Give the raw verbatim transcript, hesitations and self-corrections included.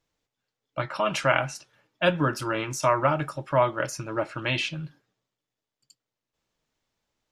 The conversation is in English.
By contrast, Edward's reign saw radical progress in the Reformation.